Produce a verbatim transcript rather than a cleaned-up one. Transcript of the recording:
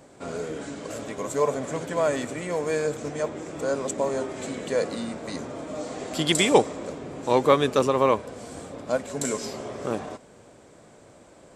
Lendi ykkur á fjóra fimm klukkutíma í frí og við ætlum jafnvel að spá ég að kíkja í bíó. Kíkja í bíó? Og hvaða mynd ætlar að fara á? Það er ekki komið í ljós. Nei.